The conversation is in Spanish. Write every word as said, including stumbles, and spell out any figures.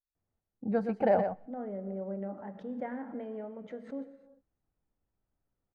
Yo sí creo. No, Dios mío, bueno, aquí ya me dio mucho susto.